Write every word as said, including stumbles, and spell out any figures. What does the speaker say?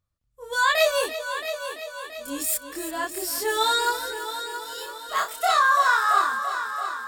ディスクラクションインパクト。